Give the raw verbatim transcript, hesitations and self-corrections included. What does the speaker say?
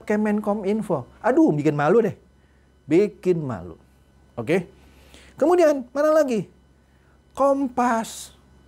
Kemenkominfo. Aduh, bikin malu deh. Bikin malu. Oke. Kemudian, mana lagi? Kompas.